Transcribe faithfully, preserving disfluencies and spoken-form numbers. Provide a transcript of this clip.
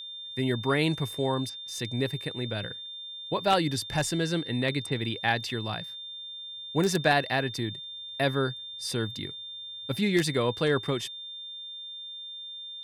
then your brain performs significantly better. What value does pessimism and negativity add to your life? When has a bad attitude ever served you? A few years ago, a player approached